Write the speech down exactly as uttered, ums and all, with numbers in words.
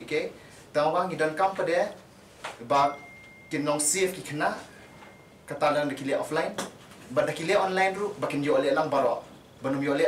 Okay, tawang idan kam pada ba kinong safe kikna katalan dikile offline, ba dikile online ru bakin yo ole lang baro, banum yo ole